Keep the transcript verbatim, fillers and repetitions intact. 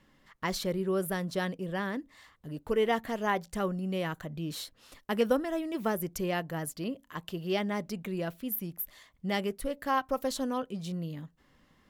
Aciarirwo Zanjan, Iran, agikurira Karaj tauni-inĩ ya Kadish. Agithomera University ya Ghazni, akigĩa na degree ya physics na agĩtuĩka professional engineer.